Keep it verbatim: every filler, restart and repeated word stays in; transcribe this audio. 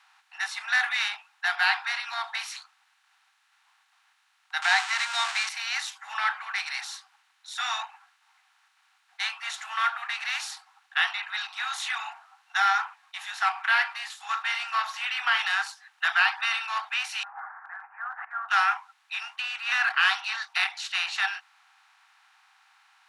In the similar way, the back bearing of B C. The back bearing of B C is two hundred two degrees. So, take this two hundred two degrees and it will give you the, if you subtract this four bearing of C D minus the back bearing of B C, will give you the interior angle at station.